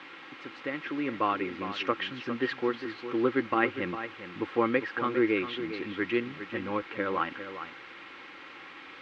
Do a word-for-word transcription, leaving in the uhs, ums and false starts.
It substantially embodies the instructions and discourses delivered by him before mixed congregations in Virginia and North Carolina.